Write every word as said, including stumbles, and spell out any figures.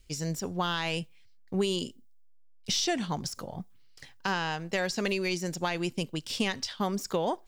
reasons why we should homeschool. Um, there are so many reasons why we think we can't homeschool.